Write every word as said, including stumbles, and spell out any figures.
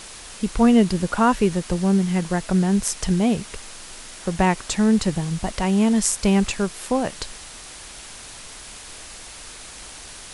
He pointed to the coffee that the woman had recommenced to make. Her back turned to them, but Diana stamped her foot.